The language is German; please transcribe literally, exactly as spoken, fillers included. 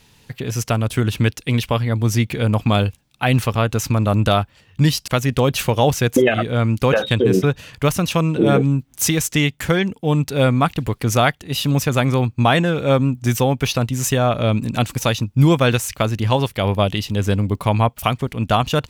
ist es dann natürlich mit englischsprachiger Musik äh, nochmal einfacher, dass man dann da nicht quasi Deutsch voraussetzt, ja, die ähm, Deutschkenntnisse. Du hast dann schon ähm, C S D Köln und äh, Magdeburg gesagt. Ich muss ja sagen, so meine ähm, Saison bestand dieses Jahr ähm, in Anführungszeichen nur, weil das quasi die Hausaufgabe war, die ich in der Sendung bekommen habe. Frankfurt und Darmstadt.